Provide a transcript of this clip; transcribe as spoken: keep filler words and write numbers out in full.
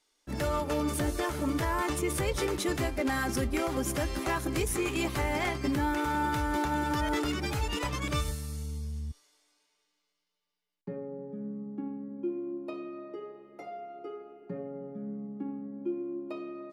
دوغم ستخم داتي سيجن شدقنا زوديو بستكفخ ديسي إحبنا